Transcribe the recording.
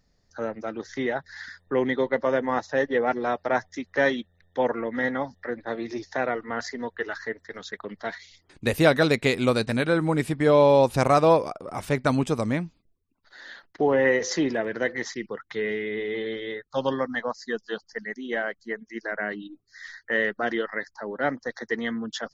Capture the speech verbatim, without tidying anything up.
de Andalucía, lo único que podemos hacer es llevarla a práctica y por lo menos rentabilizar al máximo que la gente no se contagie. Decía, alcalde, que lo de tener el municipio cerrado afecta mucho también. Pues sí, la verdad que sí, porque todos los negocios de hostelería, aquí en Dílar hay eh, varios restaurantes que tenían mucha